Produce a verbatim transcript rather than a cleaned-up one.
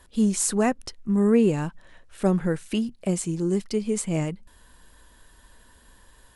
He swept Maria from her feet as he lifted his head.